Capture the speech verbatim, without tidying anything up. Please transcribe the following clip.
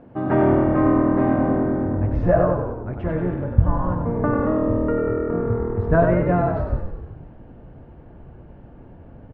I sell my treasures but pawn, study dust.